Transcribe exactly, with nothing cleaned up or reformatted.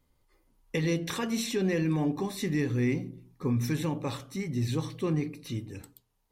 Elle est traditionnellement considérée comme faisant partie des orthonectides.